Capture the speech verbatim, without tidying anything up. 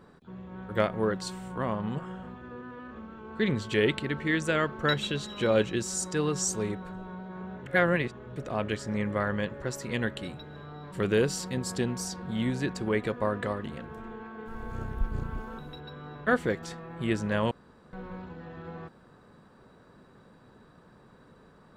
Forgot where it's from. Greetings, Jake. It appears that our precious judge is still asleep. Got ready with objects in the environment. Press the enter key. For this instance, use it to wake up our guardian. Perfect. He is now